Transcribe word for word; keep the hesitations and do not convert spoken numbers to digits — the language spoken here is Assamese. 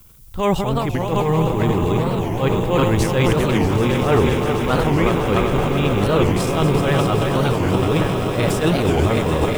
torchkeeper কৰিবলৈ তথ্য ৰিচাইড কৰিবলৈ আৰু প্ৰাথমিক তথ্যখিনি নিজৰ ইচ্ছানুসাৰে আলোচনা কৰিবলৈ এক্সেল ব্যৱহাৰ কৰক।